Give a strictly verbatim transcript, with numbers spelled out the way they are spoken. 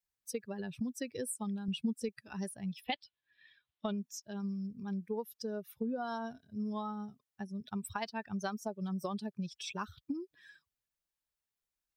schmutzig, weil er schmutzig ist, sondern schmutzig heißt eigentlich fett. Und ähm, man durfte früher nur, also am Freitag, am Samstag und am Sonntag nicht schlachten.